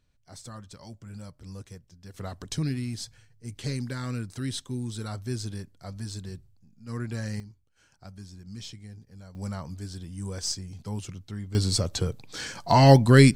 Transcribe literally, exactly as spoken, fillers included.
I started to open it up and look at the different opportunities. It came down to the three schools that I visited. I visited Notre Dame, I visited Michigan, and I went out and visited U S C. Those were the three visits I took. All great